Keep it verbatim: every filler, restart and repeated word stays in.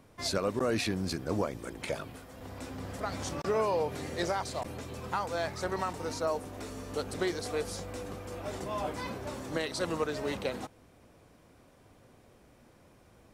Celebrations in the Wainman camp. Franks drove his ass off. Out there, it's every man for themselves, but to beat the Smiths makes everybody's weekend.